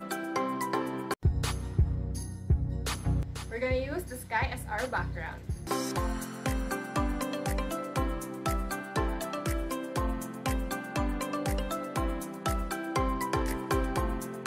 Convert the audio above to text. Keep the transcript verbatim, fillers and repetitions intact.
We're gonna use the sky as our background.